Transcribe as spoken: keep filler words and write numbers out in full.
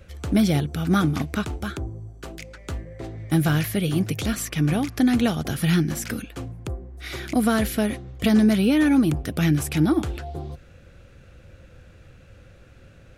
med hjälp av mamma och pappa. Men varför är inte klasskamraterna glada för hennes skull? Och varför prenumererar de inte på hennes kanal?